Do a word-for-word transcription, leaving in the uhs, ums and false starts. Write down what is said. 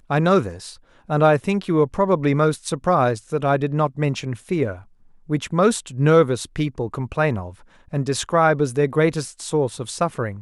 I know this, and I think you were probably most surprised that I did not mention fear, which most nervous people complain of and describe as their greatest source of suffering.